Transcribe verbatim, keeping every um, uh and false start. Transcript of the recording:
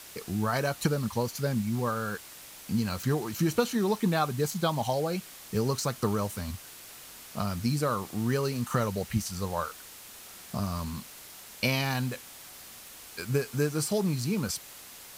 right up to them and close to them, you are, you know, if you're, if you're, especially if you're looking down the distance down the hallway, it looks like the real thing. Uh, these are really incredible pieces of art. Um, and the, the, this whole museum is